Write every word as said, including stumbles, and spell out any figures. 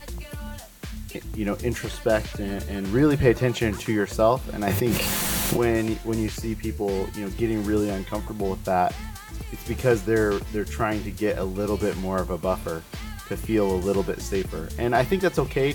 you know, introspect and, and really pay attention to yourself. And I think when when you see people, you know, getting really uncomfortable with that, it's because they're they're trying to get a little bit more of a buffer to feel a little bit safer. And I think that's okay